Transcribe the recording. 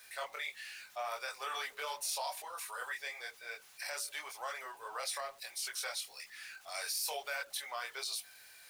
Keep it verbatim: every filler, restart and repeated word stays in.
company uh, that literally builds software for everything that, that has to do with running a, a restaurant and successfully. I sold that to my business